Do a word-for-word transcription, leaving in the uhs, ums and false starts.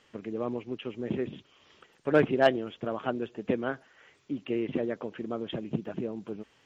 porque llevamos muchos meses, por no decir años, trabajando este tema, y que se haya confirmado esa licitación, pues